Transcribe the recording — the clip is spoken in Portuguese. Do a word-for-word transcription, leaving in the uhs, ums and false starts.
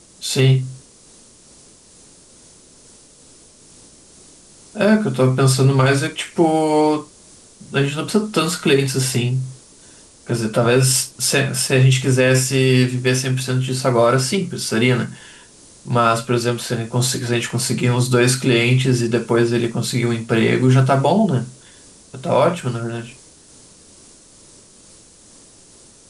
Sim. É, o que eu tava pensando mais é que, tipo, a gente não precisa de tantos clientes assim. Quer dizer, talvez se, se a gente quisesse viver cem por cento disso agora, sim, precisaria, né? Mas, por exemplo, se a gente conseguir, se a gente conseguir uns dois clientes e depois ele conseguir um emprego, já tá bom, né? Já tá ótimo, na verdade.